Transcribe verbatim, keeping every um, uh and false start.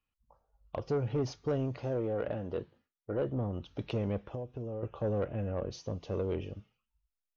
After his playing career ended, Redmond became a popular color analyst on television.